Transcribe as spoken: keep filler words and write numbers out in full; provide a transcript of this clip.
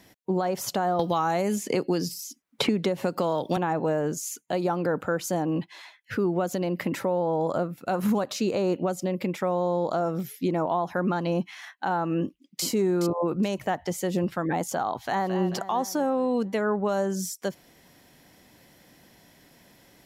lifestyle wise, it was too difficult when I was a younger person who wasn't in control of, of what she ate, wasn't in control of, you know, all her money, um, to make that decision for myself. And also there was the